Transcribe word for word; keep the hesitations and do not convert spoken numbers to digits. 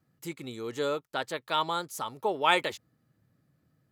अर्थीक नियोजक ताच्या कामांत सामको वायट आशिल्लो.